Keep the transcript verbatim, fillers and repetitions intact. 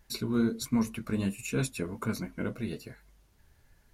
если вы сможете принять участие в указанных мероприятиях.